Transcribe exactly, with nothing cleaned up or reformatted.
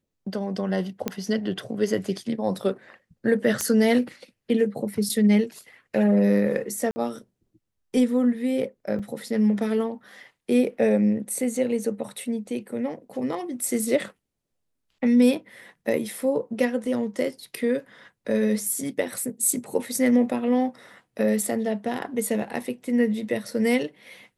dans dans la vie professionnelle de trouver cet équilibre entre le personnel et le professionnel. Heu, savoir évoluer, heu, professionnellement parlant et hem, saisir les opportunités qu'on en qu'on a envie de saisir. Mais heu, il faut garder en tête que, heu, si perso si professionnellement parlant, heu, ça ne va pas, beh, ça va affecter notre vie personnelle